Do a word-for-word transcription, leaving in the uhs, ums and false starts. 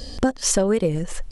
But so it is.